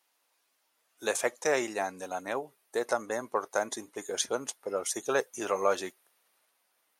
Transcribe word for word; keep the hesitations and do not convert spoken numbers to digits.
L'efecte aïllant de la neu té també importants implicacions per al cicle hidrològic.